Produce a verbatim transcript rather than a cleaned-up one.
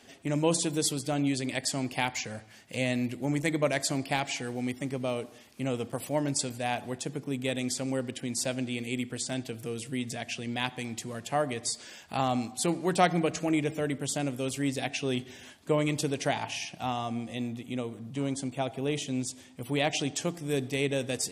You know, most of this was done using exome capture. And when we think about exome capture, when we think about, you know, the performance of that, we're typically getting somewhere between seventy and eighty percent of those reads actually mapping to our targets. Um, so we're talking about twenty to thirty percent of those reads actually going into the trash. Um, and, you know, doing some calculations, if we actually took the data that's